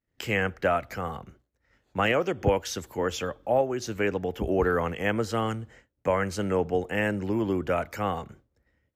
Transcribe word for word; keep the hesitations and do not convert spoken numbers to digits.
camp dot com. My other books, of course, are always available to order on Amazon, Barnes and Noble, and Lulu dot com.